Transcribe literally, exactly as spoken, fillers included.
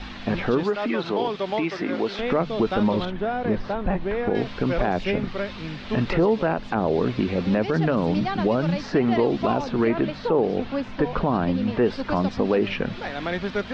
At her refusal, Sisi was struck with the most respectful compassion. Until that hour, he had never known one single lacerated soul decline this consolation.